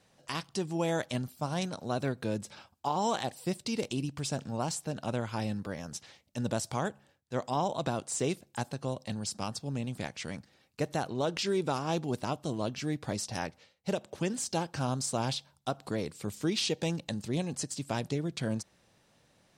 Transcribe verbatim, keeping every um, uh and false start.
activewear, and fine leather goods, all at fifty to eighty percent less than other high-end brands. And the best part? They're all about safe, ethical, and responsible manufacturing. Get that luxury vibe without the luxury price tag. Hit up quince.com slash upgrade for free shipping and three sixty-five day returns.